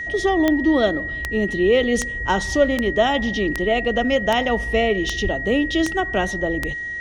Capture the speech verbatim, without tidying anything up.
ao longo do ano, entre eles a solenidade de entrega da medalha Alferes Tiradentes na Praça da Liberdade.